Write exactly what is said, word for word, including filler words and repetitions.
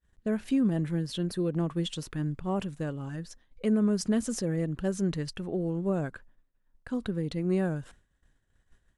There are few men, for instance, who would not wish to spend part of their lives in the most necessary and pleasantest of all work, cultivating the earth.